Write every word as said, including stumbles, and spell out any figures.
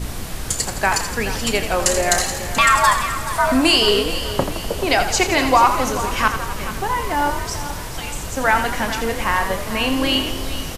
I've got preheated over there. Now look, me, you know, chicken and waffles is a cow, but I know there's places around the country that have it, namely